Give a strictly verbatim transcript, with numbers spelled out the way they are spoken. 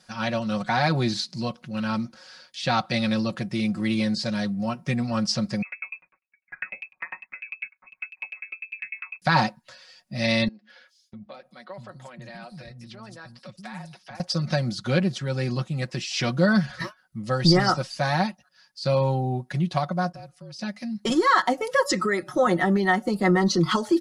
I don't know. Like I always looked when I'm shopping and I look at the ingredients and I want didn't want something fat. And but my girlfriend pointed out that it's really not the fat. The fat's sometimes good. It's really looking at the sugar versus yeah. the fat. So can you talk about that for a second? Yeah, I think that's a great point. I mean, I think I mentioned healthy